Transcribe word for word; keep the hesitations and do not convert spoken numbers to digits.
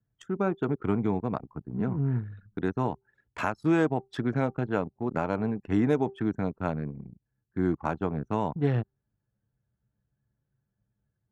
출발점이 그런 경우가 많거든요. 음. 그래서 다수의 법칙을 생각하지 않고 나라는 개인의 법칙을 생각하는 그 과정에서 네.